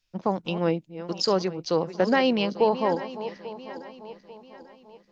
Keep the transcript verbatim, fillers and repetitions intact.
风因为不做就不做，等那一年过后，